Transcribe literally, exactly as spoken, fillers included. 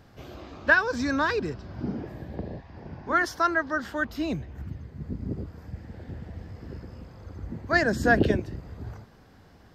That was United. Where's Thunderbird fourteen? Wait a second.